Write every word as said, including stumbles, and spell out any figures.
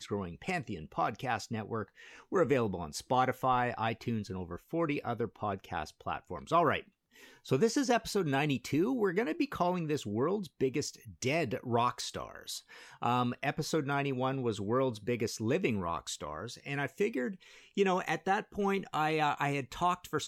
growing Pantheon Podcast Network. We're available on Spotify, iTunes, and over forty other podcast platforms. All right. So this is episode ninety-two. We're going to be calling this World's Biggest Dead Rock Stars. Um, episode ninety-one was World's Biggest Living Rock Stars. And I figured, you know, at that point, I uh, I had talked for